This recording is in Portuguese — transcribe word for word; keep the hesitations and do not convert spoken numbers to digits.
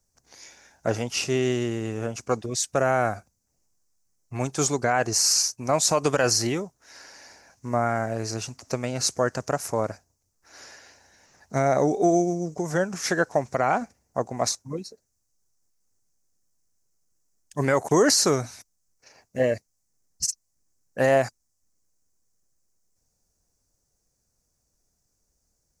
A gente, a gente produz para muitos lugares, não só do Brasil, mas a gente também exporta para fora. Ah, o, o governo chega a comprar algumas coisas. O meu curso? É, é,